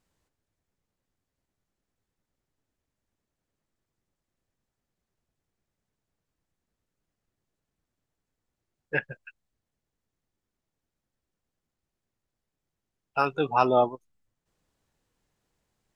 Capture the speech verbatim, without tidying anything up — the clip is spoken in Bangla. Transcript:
তাহলে তো ভালো অবস্থা।